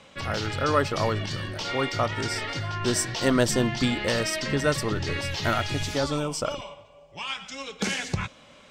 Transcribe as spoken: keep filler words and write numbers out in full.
advertisers. Everybody should always be doing that. Boycott this this M S N B S, because that's what it is. And I'll catch you guys on the other side.